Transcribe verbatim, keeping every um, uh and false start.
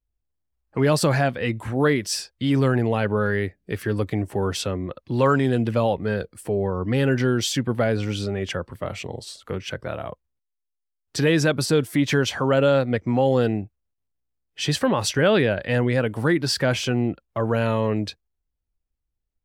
And we also have a great e-learning library if you're looking for some learning and development for managers, supervisors, and H R professionals. Go check that out. Today's episode features Heretta McMullen. She's from Australia, and we had a great discussion around